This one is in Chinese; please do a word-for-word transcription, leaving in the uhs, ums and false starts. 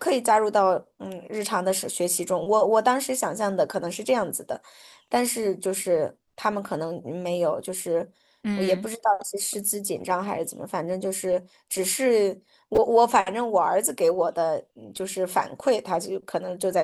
可以加入到嗯日常的是学习中。我我当时想象的可能是这样子的，但是就是他们可能没有，就是我也不嗯知道是师资紧张还是怎么，反正就是只是我我反正我儿子给我的嗯就是反馈，他就可能就在